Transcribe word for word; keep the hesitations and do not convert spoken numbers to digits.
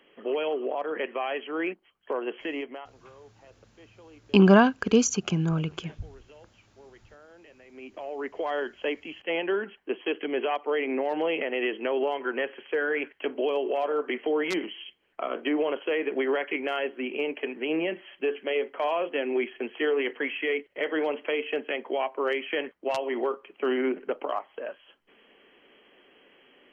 Boil water advisory for the city of Mountain Grove has officially been... Игра крестики-нолики. Meet all required safety standards. The system is operating normally, and it is no longer necessary to boil water before use. I uh, do want to say that we recognize the inconvenience this may have caused, and we sincerely appreciate everyone's patience and cooperation while we work through the process.